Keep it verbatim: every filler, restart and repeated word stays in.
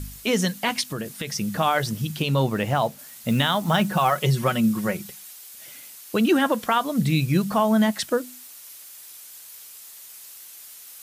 is an expert at fixing cars, and he came over to help, and now my car is running great. When you have a problem, do you call an expert?